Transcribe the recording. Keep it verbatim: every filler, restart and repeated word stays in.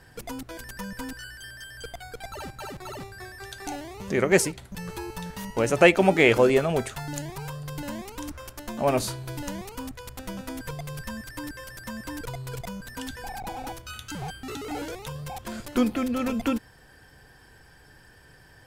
Yo creo que sí. Pues esa está ahí como que jodiendo mucho. Vámonos. Tun, tun, tun, tun.